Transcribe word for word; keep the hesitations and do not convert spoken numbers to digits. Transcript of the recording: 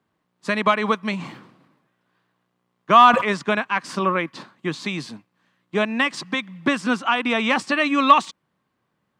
Is anybody with me? God is going to accelerate your season. Your next big business idea. Yesterday you lost